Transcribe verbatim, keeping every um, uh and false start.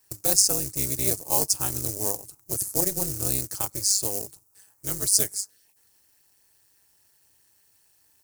best-selling D V D of all time in the world, with forty-one million copies sold. Number six.